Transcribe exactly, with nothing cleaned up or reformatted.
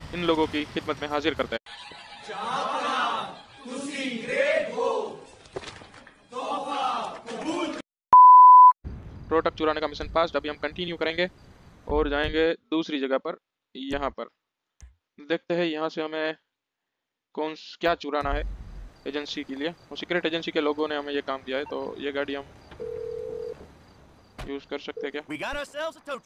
इन लोगों की खिदमत में हाजिर करते हैं। प्रोडक्ट चुराने का मिशन पास। अभी हम कंटिन्यू करेंगे और जाएंगे दूसरी जगह पर। यहाँ पर देखते हैं यहाँ से हमें कौन क्या चुराना है एजेंसी के लिए। और सीक्रेट एजेंसी के लोगों ने हमें ये काम दिया है, तो ये गाड़ी हम यूज कर सकते हैं क्या?